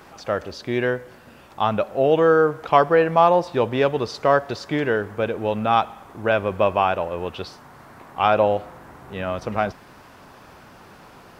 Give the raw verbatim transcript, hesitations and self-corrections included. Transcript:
start the scooter. On the older carbureted models, you'll be able to start the scooter, but it will not rev above idle. It will just idle, you know, sometimes